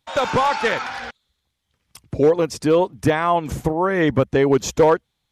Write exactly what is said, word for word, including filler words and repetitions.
the bucket. Portland still down three, but they would start